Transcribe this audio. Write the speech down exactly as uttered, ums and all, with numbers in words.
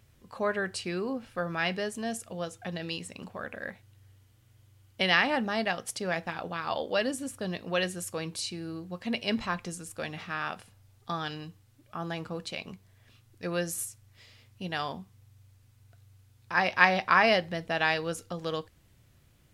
quarter two for my business was an amazing quarter. And I had my doubts too. I thought, wow, what is this going to, what is this going to, what kind of impact is this going to have on online coaching? It was, you know, I, I, I admit that I was a little